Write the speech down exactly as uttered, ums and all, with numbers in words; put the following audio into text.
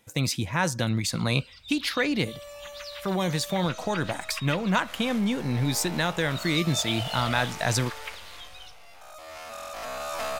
things he has done recently, he traded for one of his former quarterbacks. No, not Cam Newton, who's sitting out there on free agency um, as, as a...